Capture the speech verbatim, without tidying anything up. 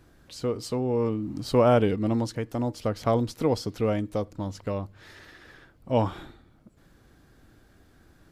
Så, så, så är det ju. Men om man ska hitta något slags halmstrå så tror jag inte att man ska... Oh,